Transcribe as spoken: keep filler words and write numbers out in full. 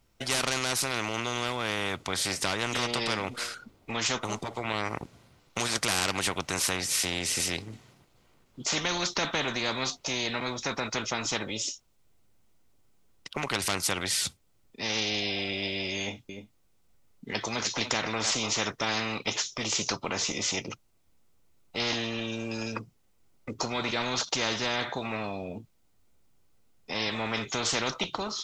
ya renace en el mundo nuevo, eh, pues sí está bien roto, pero Eh, es un Mushoku. poco más... Muy claro, Mushoku Tensei, sí, sí, sí. Sí me gusta, pero digamos que no me gusta tanto el fanservice. Como que el fanservice. Eh, ¿Cómo explicarlo sin ser tan explícito, por así decirlo? El, como digamos que haya como eh, momentos eróticos